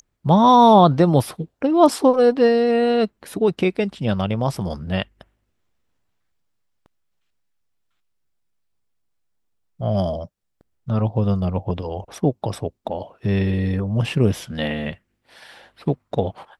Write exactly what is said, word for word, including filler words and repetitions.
まあ、でもそれはそれで、すごい経験値にはなりますもんね。ああ、なるほど、なるほど。そっか、そっか。ええ、面白いですね。そっか。